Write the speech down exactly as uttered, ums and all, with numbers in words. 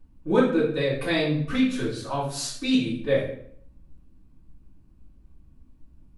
Would that there came preachers of speedy death.